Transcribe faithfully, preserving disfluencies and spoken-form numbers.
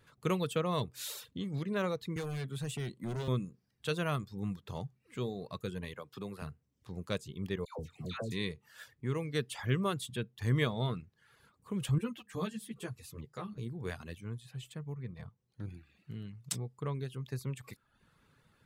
그런 것처럼 이 우리나라 같은 경우에도 사실 이런 짜잘한 부분부터 좀 아까 전에 이런 부동산 부분까지 임대료 부분까지 이런 게 잘만 진짜 되면 그럼 점점 더 좋아질 수 있지 않겠습니까? 이거 왜 안 해주는지 사실 잘 모르겠네요. 음, 음, 뭐 그런 게 좀 됐으면 좋겠고.